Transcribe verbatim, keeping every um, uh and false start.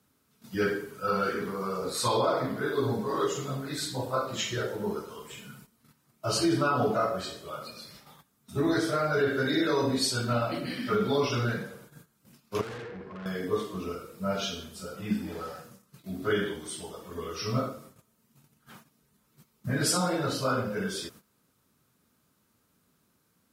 Jer uh, sa ovakvim prijedlogom proračuna mi smo faktički jako bogata općina. A svi znamo u kakvoj situaciji smo. S druge strane, referiralo bi se na predložene projekte koje je gospođa načelnica iznijela u prijedlogu svoga proračuna. Mene samo jedna stvar interesira.